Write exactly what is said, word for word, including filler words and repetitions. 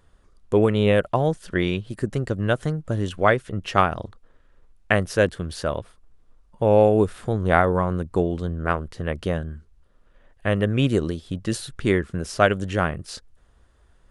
But when he had all three, he could think of nothing but his wife and child, and said to himself, "Oh, if only I were on the Golden Mountain again." And immediately he disappeared from the sight of the giants.